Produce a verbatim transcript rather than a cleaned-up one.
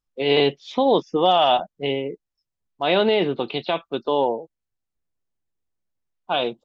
えー、ソースは、えーマヨネーズとケチャップと、はい。